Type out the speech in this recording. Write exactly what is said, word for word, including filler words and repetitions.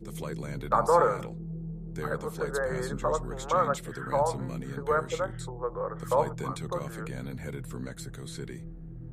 The flight landed in Seattle. There, the flight's passengers were exchanged for the ransom money and parachutes. The flight then took off again and headed for Mexico City.